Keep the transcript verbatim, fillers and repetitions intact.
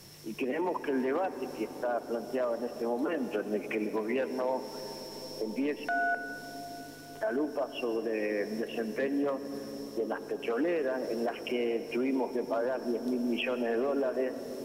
Y creemos que el debate que está planteado en este momento, en el que el gobierno empieza la lupa sobre el desempeño de las petroleras, en las que tuvimos que pagar diez mil millones de dólares